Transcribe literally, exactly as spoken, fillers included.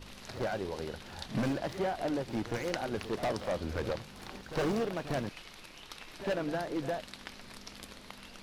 في علي وغيره. من الاشياء التي تعين على الاستيقاظ صلاة الفجر تغيير مكان السلام. لا اذا